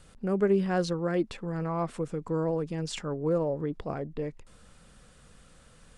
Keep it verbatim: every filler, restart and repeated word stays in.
"Nobody has a right to run off with a girl against her will," replied Dick.